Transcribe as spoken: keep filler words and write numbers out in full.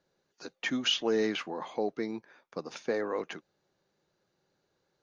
The two slaves were hoping for the Pharaoh to